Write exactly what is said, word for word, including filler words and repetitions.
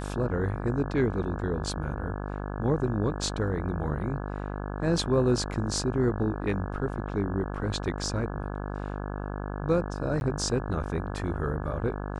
flutter in the dear little girl's manner, more than once during the morning, as well as considerable imperfectly repressed excitement. But I had said nothing to her about it,